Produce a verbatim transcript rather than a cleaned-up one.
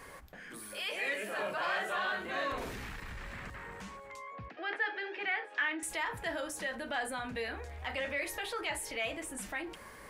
It's the Buzz on Boom! What's up, Boom Cadets? I'm Steph, the host of the Buzz on Boom. I've got a very special guest today. This is Frank.